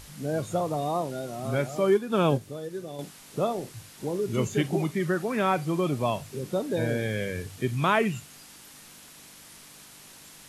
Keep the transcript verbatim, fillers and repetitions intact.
Não é só, não, não, não. Não é só ele, não. Não é só ele, não. Então, quando eu fico chegou... muito envergonhado, viu, Lorival? Eu também. É, é mais